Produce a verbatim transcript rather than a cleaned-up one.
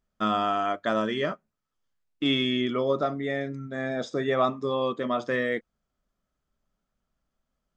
uh, cada día. Y luego también eh, estoy llevando temas de